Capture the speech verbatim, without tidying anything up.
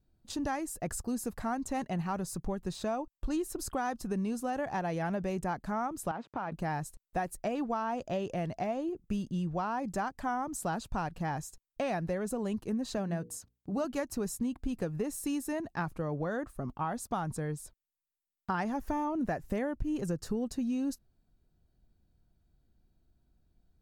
merchandise, exclusive content, and how to support the show, please subscribe to the newsletter at ayanabay.com slash podcast. That's A-Y-A-N-A-B-E-Y dot com slash podcast. And there is a link in the show notes. We'll get to a sneak peek of this season after a word from our sponsors. I have found that therapy is a tool to use